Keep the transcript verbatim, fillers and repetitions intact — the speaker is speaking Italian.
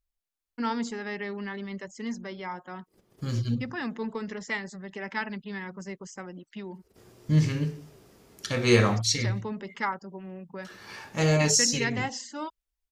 un uomo c'è da avere un'alimentazione sbagliata, che Mhm. poi è un po' un controsenso perché la carne prima era la cosa che costava di più, Mhm. È vero, cioè è un sì. po' un peccato comunque. Eh Per dire sì. adesso.